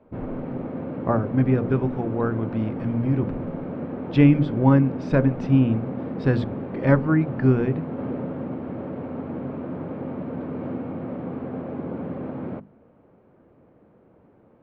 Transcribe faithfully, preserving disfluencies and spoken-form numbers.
or maybe a biblical word would be immutable. James one seventeen says, every good